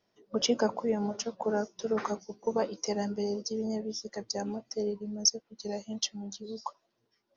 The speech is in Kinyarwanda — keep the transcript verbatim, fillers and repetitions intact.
Gucika k'uyu muco kuraturuka ku kuba iterambere ry'ibinyabiziga bya moteri rimaze kugera henshi mu gihugu